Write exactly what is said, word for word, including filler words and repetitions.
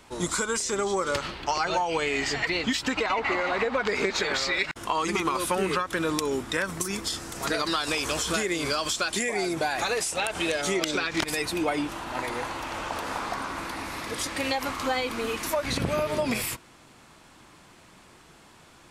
You coulda, shoulda, woulda. Like always. You stick it out there like they about to hit your shit. Oh, you need my phone bit. dropping a little death bleach? My nigga, I'm not Nate. Don't slap me. I will slap you back. I didn't slap you that. I'll slap you the next week. Why you, my nigga? But you can never play me. What the fuck is you rubbing on me?